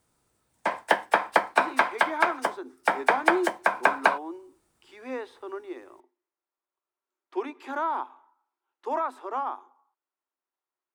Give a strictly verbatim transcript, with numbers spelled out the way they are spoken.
이 회개하라는 것은 대단히 놀라운 기회 선언이에요. 돌이켜라, 돌아서라.